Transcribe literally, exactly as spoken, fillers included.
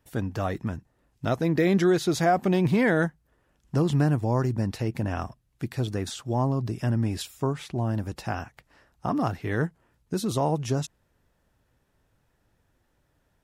Indictment. Nothing dangerous is happening here. Those men have already been taken out because they've swallowed the enemy's first line of attack. I'm not here. This is all just